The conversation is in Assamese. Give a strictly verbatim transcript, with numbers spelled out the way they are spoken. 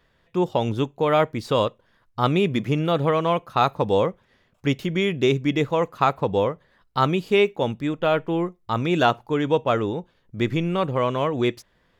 টো সংযোগ কৰাৰ পিছত আমি বিভিন্ন ধৰণৰ খা-খবৰ, পৃথিৱীৰ দেশ-বিদেশৰ খা-খবৰ আমি সেই কম্পিউটাৰটোৰ আমি লাভ কৰিব পাৰোঁ বিভিন্ন ধৰণৰ ৱেব